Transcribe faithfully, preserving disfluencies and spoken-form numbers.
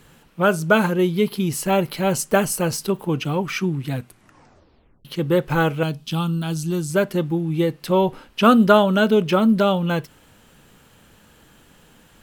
و از بهر یکی سر کس دست از تو کجا شوید. که بپرد جان از لذت بوی تو، جان داند و جان داند